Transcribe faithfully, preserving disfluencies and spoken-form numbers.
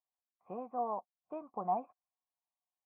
製造、店舗内